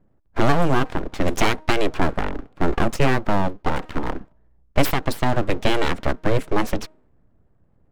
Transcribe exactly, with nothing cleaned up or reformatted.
Hello and welcome to the Jack Benny program from L T R gold dot com. This episode will begin after a brief message.